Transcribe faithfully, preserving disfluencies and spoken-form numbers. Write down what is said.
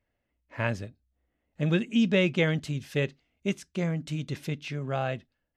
has it. And with eBay Guaranteed Fit, it's guaranteed to fit your ride